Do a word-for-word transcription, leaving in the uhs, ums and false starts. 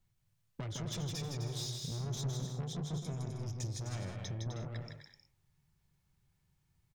By switching tables, the listener also fulfills his desire to work.